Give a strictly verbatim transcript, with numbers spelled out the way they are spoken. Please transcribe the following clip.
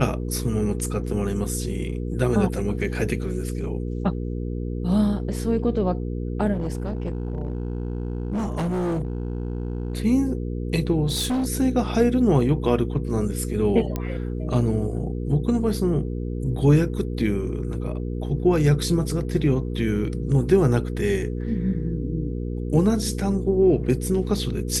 あ、そのまま使ってもらいますし、ダメだったらもう一回変えてくるんですけど、あ、ああ、そういうことはあるんですか、結構。まあ、あの、転えっと、修正が入るのはよくあることなんですけど、あの、僕の場合、その、誤訳っていう、なんか、ここは訳し間違ってるよっていうのではなくて、うんうん同じ単語を別の箇所で違